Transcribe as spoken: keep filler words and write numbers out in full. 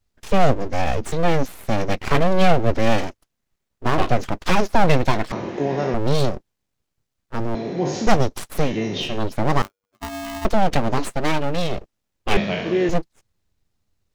生部で、いちねん生で仮入部で、なんていうんですか、体操部みたいな格好なのに、あの、もうすでにきつい練習なんですよ。まだ、届けも出してないのに、はいはい、とりあえず